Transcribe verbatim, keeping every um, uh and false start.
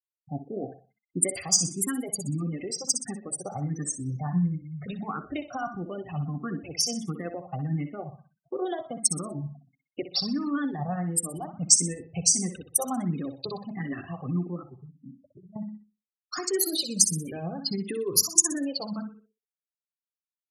거고 이제 다시 비상대책위원회를 소집할 것으로 알려졌습니다. 음. 그리고 아프리카 보건당국은 백신 조달과 관련해서 코로나 때처럼 부유한 나라에서만 백신을, 백신을 독점하는 일이 없도록 해달라고 요구하고 있습니다. 화재 소식이 있습니다. 제주 성산항의 정박